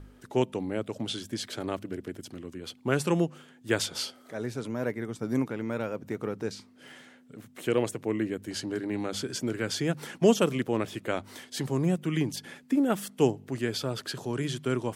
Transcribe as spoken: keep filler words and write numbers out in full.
δικό τομέα, το έχουμε συζητήσει ξανά από την περιπέτεια της μελωδίας. Μαέστρο μου, γεια σας. Καλή σας μέρα, κύριε Κωνσταντίνου. Καλημέρα, αγαπητοί ακροατές. Χαιρόμαστε πολύ για τη σημερινή μας συνεργασία. Μότσαρτ, λοιπόν, αρχικά. Συμφωνία του Λίντς. Τι είναι αυτό που για εσάς ξεχωρίζει το έργο